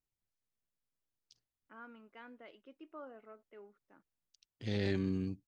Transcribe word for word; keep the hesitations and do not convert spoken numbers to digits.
Ah, me encanta. ¿Y qué tipo de rock te gusta?